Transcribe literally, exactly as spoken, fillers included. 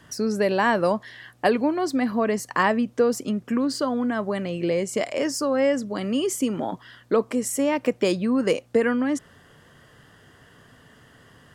Jesús de lado, algunos mejores hábitos, incluso una buena iglesia, eso es buenísimo, lo que sea que te ayude, pero no es